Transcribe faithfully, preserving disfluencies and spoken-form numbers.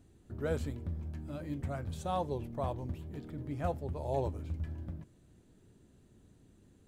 addressing uh, in trying to solve those problems, it could be helpful to all of us.